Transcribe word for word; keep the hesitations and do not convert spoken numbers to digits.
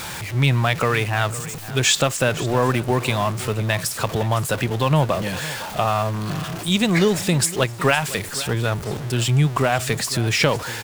me and Mike already have, there's stuff that we're already working on for the next couple of months that people don't know about. Yeah. Um, even little things like graphics, for example. There's new graphics to the show.